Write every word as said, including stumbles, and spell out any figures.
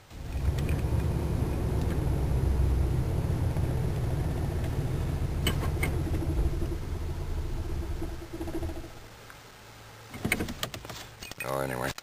Oh, anyway.